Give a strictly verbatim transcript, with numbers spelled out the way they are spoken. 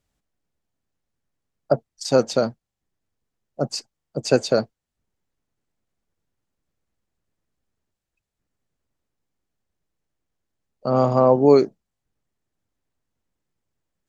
अच्छा अच्छा। अच्छा अच्छा अच्छा। हाँ हाँ वो।